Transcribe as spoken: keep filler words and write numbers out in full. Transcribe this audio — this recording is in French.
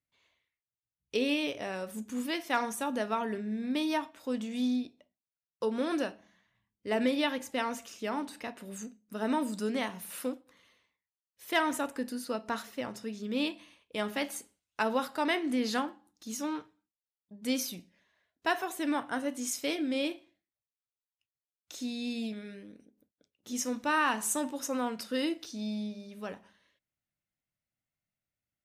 Et euh, vous pouvez faire en sorte d'avoir le meilleur produit au monde, la meilleure expérience client, en tout cas pour vous. Vraiment vous donner à fond. Faire en sorte que tout soit parfait, entre guillemets. Et en fait, avoir quand même des gens qui sont déçus. Pas forcément insatisfaits, mais qui... qui sont pas à cent pour cent dans le truc, qui... voilà.